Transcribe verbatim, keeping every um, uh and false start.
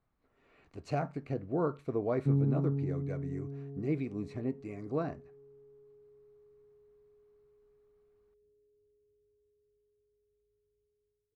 The tactic had worked for the wife of another P O W, Navy Lieutenant Dan Glenn.